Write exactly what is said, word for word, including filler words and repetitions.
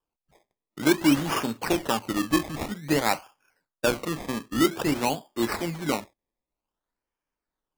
L'opposition prétend que le déficit dérape. Elle confond le présent et son bilan.